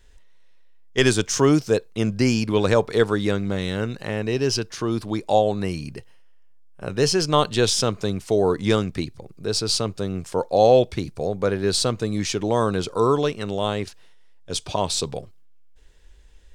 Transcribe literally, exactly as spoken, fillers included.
It is a truth that indeed will help every young man, and it is a truth we all need. Uh, this is not just something for young people. This is something for all people, but it is something you should learn as early in life as possible.